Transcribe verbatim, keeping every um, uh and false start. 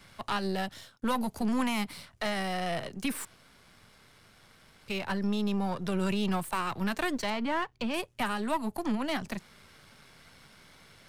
al luogo comune eh, diffuso, che al minimo dolorino fa una tragedia, e al luogo comune altrettanto